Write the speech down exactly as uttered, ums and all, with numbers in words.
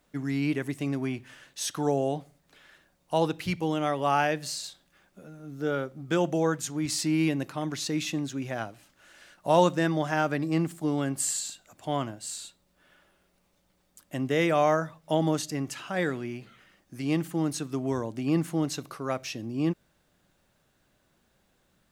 we read, everything that we scroll, all the people in our lives, the billboards we see and the conversations we have. All of them will have an influence upon us. And they are almost entirely the influence of the world, the influence of corruption, the influence